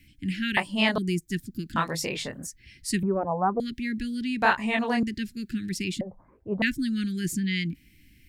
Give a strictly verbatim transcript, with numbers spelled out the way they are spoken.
and how to handle these difficult conversations. So if you want to level up your ability about handling the difficult conversations, you definitely want to listen in.